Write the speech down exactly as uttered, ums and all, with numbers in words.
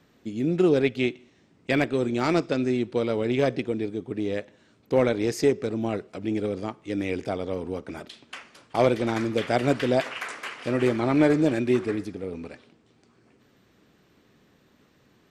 இன்று வரைக்கும் எனக்கு ஒரு ஞான தந்தையை போல வழிகாட்டி கொண்டிருக்கக்கூடிய தோழர் எஸ் ஏ பெருமாள் அப்படிங்கிறவர் தான் என்னை எழுத்தாளராக உருவாக்கினார். அவருக்கு நான் இந்த தருணத்தில் என்னுடைய மனம் நிறைந்த நன்றியை தெரிவிச்சுக்கிற விரும்புகிறேன்.